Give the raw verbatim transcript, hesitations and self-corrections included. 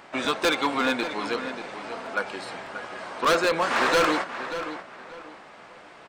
plusieurs tels que vous venez de poser la question. Troisièmement, je dois le